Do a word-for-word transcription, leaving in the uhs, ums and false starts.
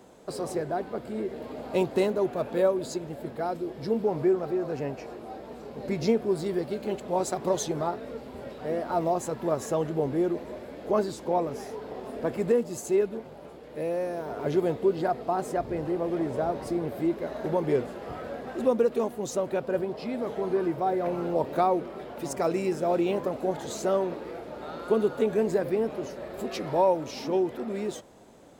A sociedade para que entenda o papel e o significado de um bombeiro na vida da gente. Eu pedi inclusive aqui que a gente possa aproximar é, a nossa atuação de bombeiro com as escolas, para que desde cedo é, a juventude já passe a aprender e valorizar o que significa o bombeiro. Os bombeiros têm uma função que é preventiva, quando ele vai a um local, fiscaliza, orienta a construção, quando tem grandes eventos, futebol, show, tudo isso.